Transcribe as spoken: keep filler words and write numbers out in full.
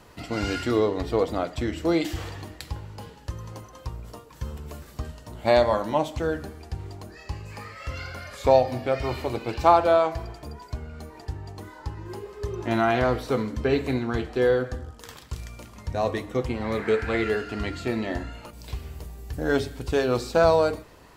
between the two of them so it's not too sweet. Have our mustard, salt and pepper for the patata, and I have some bacon right there that I'll be cooking a little bit later to mix in there. Here's a potato salad.